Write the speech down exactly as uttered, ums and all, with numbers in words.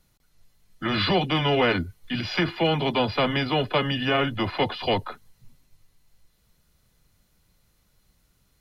Le jour de Noël, il s'effondre dans sa maison familiale de Foxrock.